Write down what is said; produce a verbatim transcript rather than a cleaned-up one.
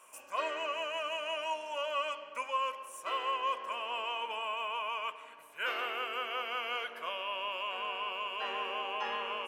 двадцатого века.